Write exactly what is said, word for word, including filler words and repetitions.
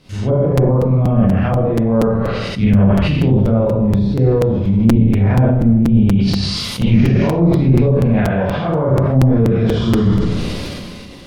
what they're working on and how they work. You know, people develop new skills, you need, you have new needs, and you should always be looking at, well, how do I formulate this group